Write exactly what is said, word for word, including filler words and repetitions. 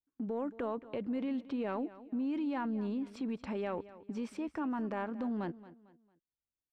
Board of एडमिरल्टीआव मिर यामनि सिबिथायाव जिसे कामान्डार दंमोन।